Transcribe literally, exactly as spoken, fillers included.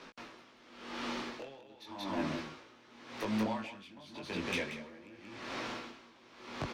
All the time, the Martians must have been getting ready.